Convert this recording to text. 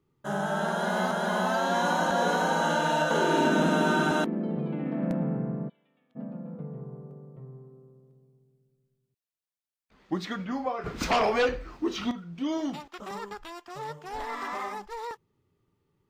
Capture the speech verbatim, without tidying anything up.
What you gonna do about it, man? What you gonna do?